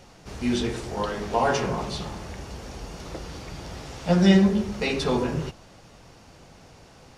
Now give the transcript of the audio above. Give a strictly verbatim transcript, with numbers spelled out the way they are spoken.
music for a larger ensemble. And then Beethoven